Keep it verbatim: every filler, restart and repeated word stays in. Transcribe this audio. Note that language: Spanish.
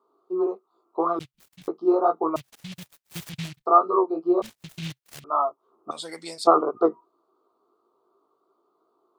libre, con el que quiera, con la mostrando lo que quiera, nada, no sé qué piensa al respecto.